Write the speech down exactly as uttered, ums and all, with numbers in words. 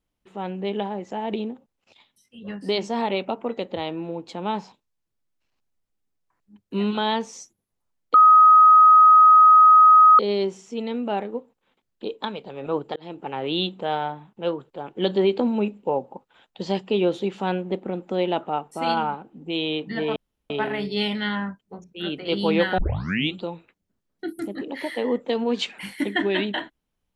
fan de las, esas harinas, Sí, yo de sí. esas arepas porque traen mucha masa. Entiendo. Más, eh, sin embargo, que a mí también me gustan las empanaditas, me gustan los deditos muy poco. Tú sabes que yo soy fan de pronto de la Sí, papa, de, la de, papa rellena con sí, de pollo con proteína. huevito, que a ti no es que te guste mucho el huevito.